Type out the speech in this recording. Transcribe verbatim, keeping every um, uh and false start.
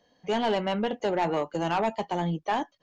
Compartien l'element vertebrador que donava catalanitat